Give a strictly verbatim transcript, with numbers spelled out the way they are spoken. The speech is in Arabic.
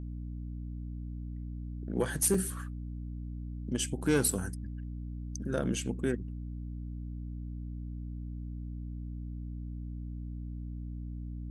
واحد صفر. مش مقياس واحد صفر. لا مش مقياس.